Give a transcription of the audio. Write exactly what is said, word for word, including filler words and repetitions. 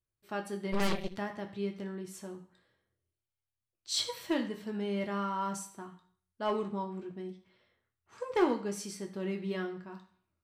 față de naivitatea prietenului său. Ce fel de femeie era asta, la urma urmei? Unde o găsise Torrebianca?